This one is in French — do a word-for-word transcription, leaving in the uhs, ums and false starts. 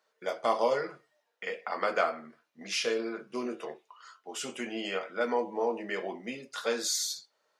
La parole est à Madame Michèle Bonneton, pour soutenir l'amendement numéro mille treize